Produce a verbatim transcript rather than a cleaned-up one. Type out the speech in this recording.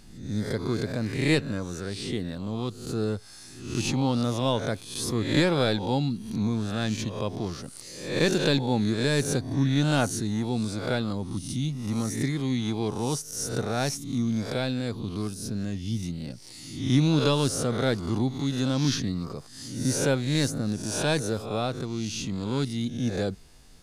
не какое-то конкретное возвращение. Но вот э, почему он назвал так свой первый альбом, мы узнаем чуть попозже. Этот альбом является кульминацией его музыкального пути, демонстрируя его рост, страсть и уникальное художественное видение. Ему удалось собрать группу единомышленников и совместно написать захватывающие мелодии и добиться